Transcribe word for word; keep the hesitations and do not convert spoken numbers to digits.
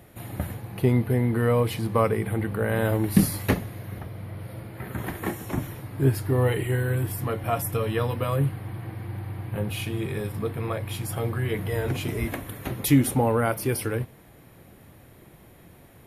Kingpin girl, she's about eight hundred grams. This girl right here, this is my pastel yellow belly, and she is looking like she's hungry again. She ate two small rats yesterday.